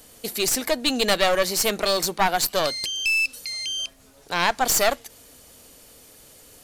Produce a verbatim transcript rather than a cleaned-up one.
Difícil que et vinguin a veure si sempre els ho pagues tot. Ah, per cert,